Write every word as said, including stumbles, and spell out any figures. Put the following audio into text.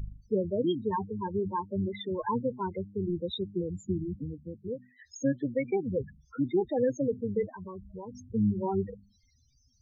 We are very glad to have you back on the show as a part of the Leadership Lane series immediately. So to begin with, could you tell us a little bit about what's involved